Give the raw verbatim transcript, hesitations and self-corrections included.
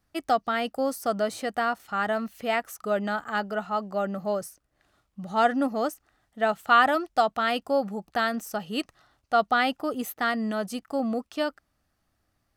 तपाईँको सदस्यता form fax गर्न आग्रह गर्नुहोस्, भर्नुहोस्, र फारम तपाईँको भुक्तानसहित तपाईँको स्थान नजिकको मुख्य